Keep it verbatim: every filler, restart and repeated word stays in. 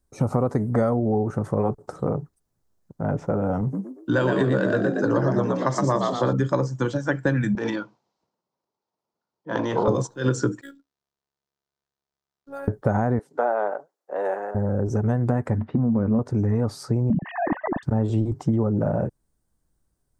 شفرات الجو وشفرات. يا سلام. لا وايه بقى ده, ده, ده الواحد لما اتحصل على الشفرات دي خلاص انت مش عايز حاجه تاني من الدنيا، يعني خلاص خلصت كده. انت عارف بقى، آه زمان بقى كان في موبايلات اللي هي الصيني اسمها جي تي ولا